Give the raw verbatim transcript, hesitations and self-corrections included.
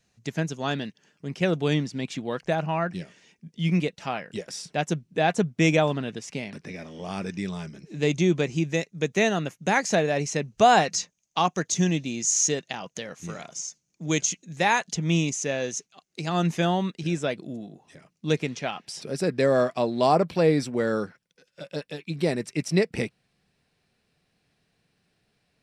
defensive lineman, when Caleb Williams makes you work that hard, yeah. you can get tired. Yes. That's a that's a big element of this game. But they got a lot of D linemen. They do, but he th- but then on the backside of that, he said, but opportunities sit out there for yeah. us, which yeah. that to me says on film, he's yeah. like, ooh, yeah. licking chops. So I said there are a lot of plays where, uh, again, it's it's nitpick.